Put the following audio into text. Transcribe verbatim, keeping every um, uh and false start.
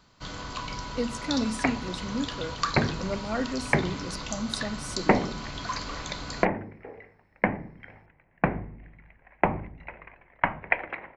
Its county seat is Newkirk, and the largest city is Ponca City.